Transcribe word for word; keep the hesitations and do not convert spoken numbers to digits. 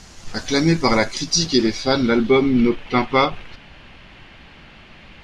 Acclamé par la critique et les fans, l'album n'obtint pas